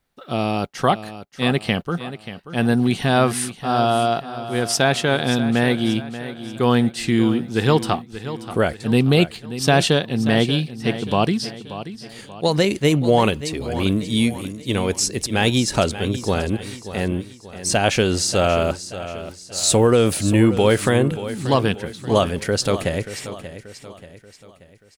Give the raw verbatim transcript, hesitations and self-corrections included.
uh, truck, uh, truck and a camper, and a camper, and then we have uh, we have Sasha and Maggie going to the hilltop. The hilltop, correct? And they make Sasha and Maggie take the bodies. Well, they they wanted to. I mean, you you know, it's it's Maggie's husband, Glenn, and Sasha's uh, sort of new boyfriend, love interest, love interest. Okay.